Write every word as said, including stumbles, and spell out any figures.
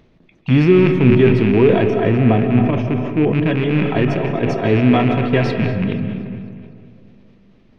Diese fungiert sowohl als Eisenbahninfrastrukturunternehmen als auch als Eisenbahnverkehrsunternehmen.